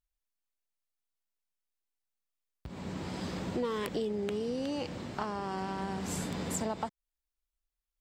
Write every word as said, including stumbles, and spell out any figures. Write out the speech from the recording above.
Nah, ini uh, selepas